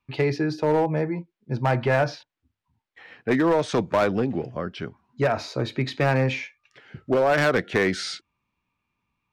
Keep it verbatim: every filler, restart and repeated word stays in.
cases total, maybe, is my guess. Now, you're also bilingual, aren't you? Yes, I speak Spanish. Well, I had a case